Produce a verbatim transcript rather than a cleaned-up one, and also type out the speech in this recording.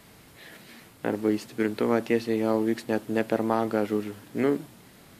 Arba į stiprintuvą tiesiai jau vyks net ne per magą, žodžiu. Nu,